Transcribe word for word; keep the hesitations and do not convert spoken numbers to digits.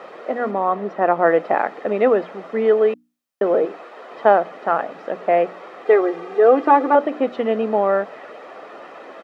and her mom who's had a heart attack. I mean, it was really, really tough times, okay? There was no talk about the kitchen anymore.